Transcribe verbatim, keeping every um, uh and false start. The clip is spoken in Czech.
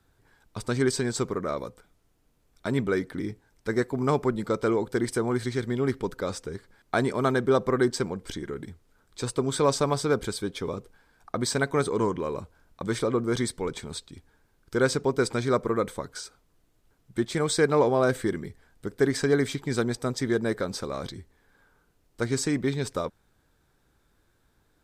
a snažili se něco prodávat. Ani Blakely, tak jako mnoho podnikatelů, o kterých jste mohli slyšet v minulých podcastech, ani ona nebyla prodejcem od přírody. Často musela sama sebe přesvědčovat, aby se nakonec odhodlala a vešla do dveří společnosti, které se poté snažila prodat fax. Většinou se jednalo o malé firmy, ve kterých seděli všichni zaměstnanci v jedné kanceláři. Takže se jí běžně stávalo,